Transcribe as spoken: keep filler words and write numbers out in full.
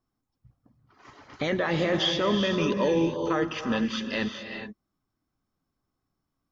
And I have so many old parchments and